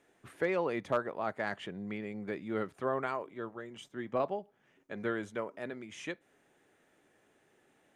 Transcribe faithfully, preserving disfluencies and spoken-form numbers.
fail a target lock action, meaning that you have thrown out your range three bubble and there is no enemy ship